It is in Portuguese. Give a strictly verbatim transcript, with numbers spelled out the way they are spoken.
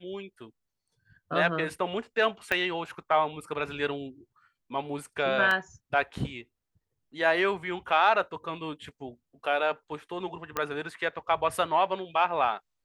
muito. Né? Uhum. Porque eles estão muito tempo sem eu escutar uma música brasileira, um, uma música Mas... daqui. E aí eu vi um cara tocando, tipo, o cara postou no grupo de brasileiros que ia tocar bossa nova num bar lá.